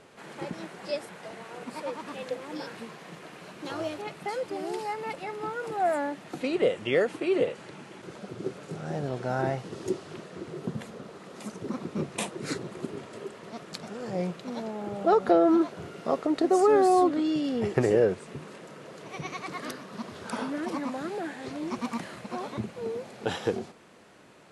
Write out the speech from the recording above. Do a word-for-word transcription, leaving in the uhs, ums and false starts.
Teddy's just allowed to kind of eat. Now we have to come to me. I'm not your mama. Feed it, dear. Feed it. Hi, little guy. Hi. Aww. Welcome. Welcome to the That's world. So sweet. It is. I'm not your mama, honey.